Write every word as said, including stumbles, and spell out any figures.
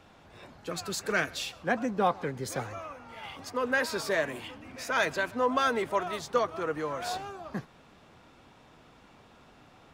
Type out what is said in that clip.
Just a scratch. Let the doctor decide. It's not necessary. Besides, I've no money for this doctor of yours.